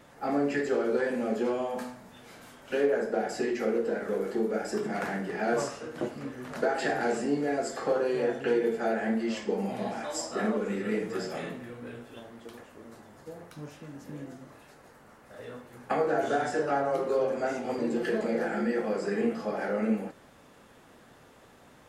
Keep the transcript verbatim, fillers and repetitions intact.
اما اینکه جایگاه ناجا غیر از بحثی که حالا در رابطه با بحث فرهنگی هست، بخش عظیمی از کار غیر فرهنگیش با ما هست، یعنی با نیروی انتظامی. اما در بحث قرارگاه من میخوام اینجا خدمت همه حاضرین خواهران